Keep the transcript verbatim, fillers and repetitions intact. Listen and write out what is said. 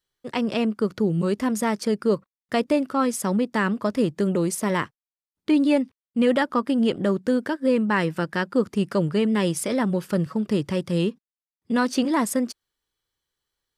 Anh em cược thủ mới tham gia chơi cược, cái tên Coin sáu mươi tám có thể tương đối xa lạ. Tuy nhiên, nếu đã có kinh nghiệm đầu tư các game bài và cá cược thì cổng game này sẽ là một phần không thể thay thế. Nó chính là sân